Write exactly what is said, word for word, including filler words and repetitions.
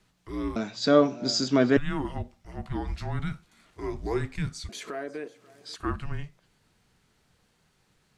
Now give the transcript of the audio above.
Uh, so, this is my video. Hope, hope you enjoyed it. Uh, like it, subscribe it, subscribe to me.